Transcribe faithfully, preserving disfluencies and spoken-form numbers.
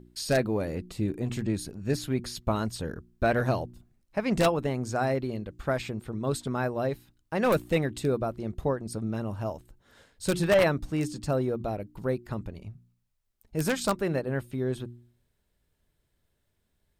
segue to introduce this week's sponsor, BetterHelp. Having dealt with anxiety and depression for most of my life, I know a thing or two about the importance of mental health. So today I'm pleased to tell you about a great company. Is there something that interferes with